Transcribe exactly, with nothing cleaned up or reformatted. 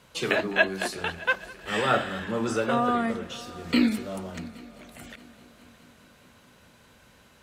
Чего думаю, все. Ну ладно, мы в изоляторе, короче, сидим, все нормально.